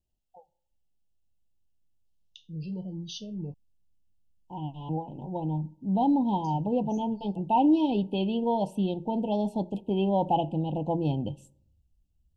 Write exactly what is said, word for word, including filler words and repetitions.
El général Michel no. Ah, bueno, bueno, vamos a, voy a ponerme en campaña y te digo, si encuentro dos o tres, te digo para que me recomiendes.